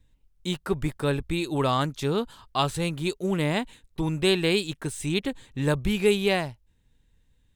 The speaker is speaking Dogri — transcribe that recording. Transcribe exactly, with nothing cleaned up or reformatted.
इक विकल्पी उड़ान च असें गी हुनै तुं'दे लेई इक सीट लब्भी गेई ऐ।